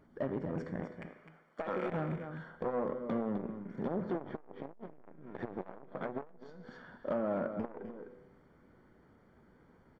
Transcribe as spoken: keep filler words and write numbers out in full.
everything was crazy. Um, well, um, one thing changed his life, I guess. Uh,